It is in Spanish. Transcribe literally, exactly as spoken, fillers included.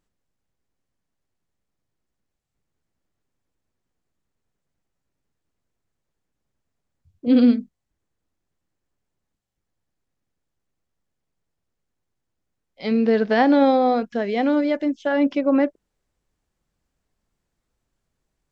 Ujú. En verdad no, todavía no había pensado en qué comer.